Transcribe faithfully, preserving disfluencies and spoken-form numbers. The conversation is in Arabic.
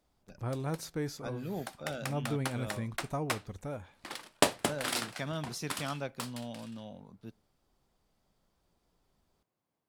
بهالهاد سبيس اللوب not doing anything بتتعود ترتاح. كمان بصير في عندك انه انه